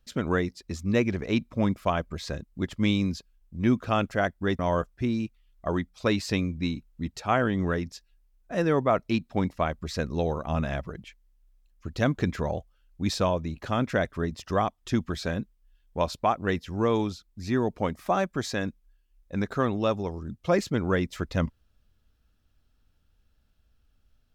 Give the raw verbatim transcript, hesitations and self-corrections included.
Placement rates is negative eight point five percent, which means new contract rate R F P are replacing the retiring rates, and they're about eight point five percent lower on average. For temp control, we saw the contract rates drop two percent, while spot rates rose zero point five percent, and the current level of replacement rates for temp